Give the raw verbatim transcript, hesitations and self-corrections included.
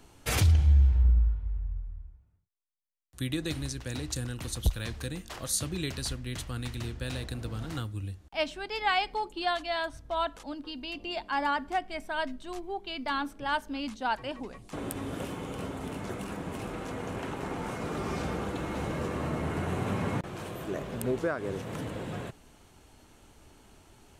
Video देखने से पहले चैनल को सब्सक्राइब करें और सभी लेटेस्ट अपडेट्स पाने के लिए बेल आइकन दबाना ना भूलें। ऐश्वर्या राय को किया गया स्पॉट उनकी बेटी आराध्या के साथ जुहू के डांस क्लास में जाते हुए। मुंह पे आ गया।